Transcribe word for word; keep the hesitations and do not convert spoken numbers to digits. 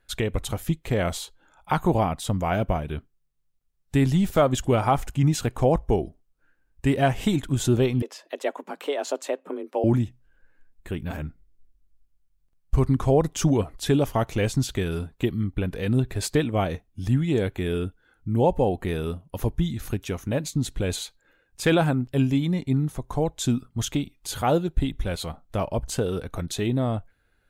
skaber trafikkaos, akkurat som vejarbejde. Det er lige før vi skulle have haft Guinness rekordbog. Det er helt usædvanligt, at jeg kunne parkere så tæt på min bolig, griner han. På den korte tur til og fra Classensgade gennem blandt andet Kastelvej, Livjægergade, Nordborggade og forbi Fridtjof Nansens Plads, tæller han alene inden for kort tid måske tredive p-pladser, der er optaget af containere,